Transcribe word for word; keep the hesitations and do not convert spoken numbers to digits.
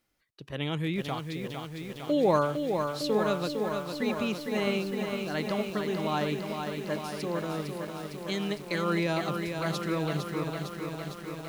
Depending on who you talk to, or or sort of a sort of creepy thing that I don't really like, that's sort of in the area of terrestrial and